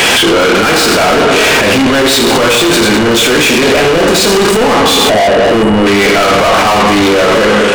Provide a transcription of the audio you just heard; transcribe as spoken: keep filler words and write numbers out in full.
uh, nice about it, and he raised some questions, and the administration did, and led to some reforms, uh, about how the uh,